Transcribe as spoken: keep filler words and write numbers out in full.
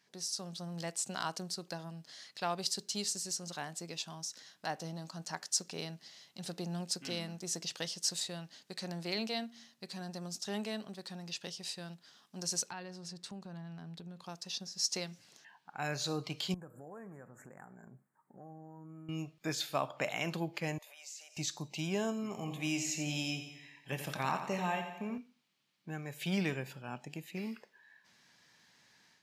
bis zu unserem letzten Atemzug. Daran glaube ich zutiefst, es ist unsere einzige Chance, weiterhin in Kontakt zu gehen, in Verbindung zu gehen, mhm. diese Gespräche zu führen. Wir können wählen gehen, wir können demonstrieren gehen und wir können Gespräche führen. Und das ist alles, was wir tun können in einem demokratischen System. Also die Kinder wollen ja das lernen. Und das war auch beeindruckend, wie sie diskutieren und wie sie Referate halten. Wir haben ja viele Referate gefilmt.